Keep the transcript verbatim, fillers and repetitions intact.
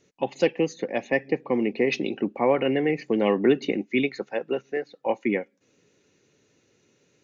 Obstacles to effective communication include power dynamics, vulnerability, and feelings of helplessness or fear.